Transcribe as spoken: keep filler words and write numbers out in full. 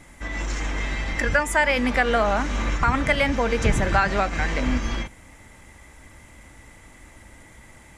క్రితంసారి ఎన్నికల్లో పవన్ కళ్యాణ్ పోటీ చేశారు గాజువాక నుండి.